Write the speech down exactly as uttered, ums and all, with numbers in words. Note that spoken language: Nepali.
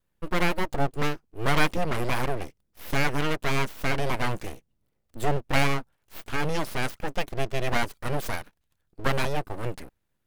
परम्परागत रूपमा मराठी महिलाहरूले साधारणतया साडी लगाउँथे, जुन प्राय स्थानीय सांस्कृतिक रीतिरिवाज अनुसार बनाइएको हुन्थ्यो।